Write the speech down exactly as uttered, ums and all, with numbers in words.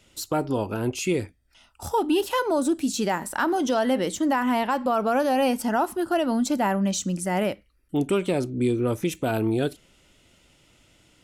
مثبت واقعا چیه؟ خب یکم موضوع پیچیده است اما جالبه، چون در حقیقت باربارا داره اعتراف میکنه به اون چه درونش میگذره. اونطور که از بیوگرافیش برمیاد